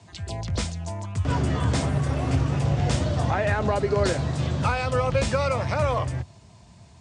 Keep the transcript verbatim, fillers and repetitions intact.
I am Robbie Gordon. I am Robbie Gordon. Hello.